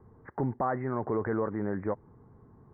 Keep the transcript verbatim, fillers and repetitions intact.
scompaginano quello che è l'ordine del gioco.